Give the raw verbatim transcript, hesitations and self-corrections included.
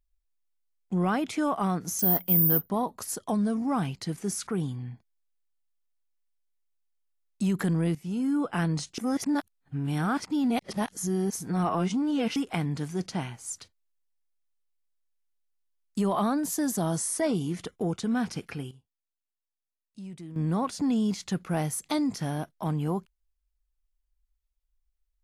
Write your answer in the box on the right of the screen. You can review and at the end of the test. Your answers are saved automatically. You do not need to press Enter on your